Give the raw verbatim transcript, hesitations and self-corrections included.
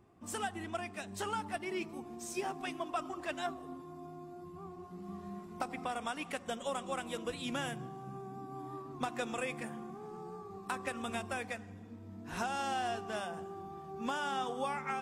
Celah diri mereka, celaka diriku, siapa yang membangunkan aku? Tapi para malaikat dan orang-orang yang beriman, maka mereka akan mengatakan, hadza ma wa'a